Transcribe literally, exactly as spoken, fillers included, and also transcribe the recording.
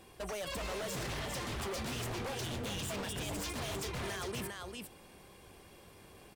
The way of demolition, subject to a peace, we easy. My stance is planned, now leave, now leave.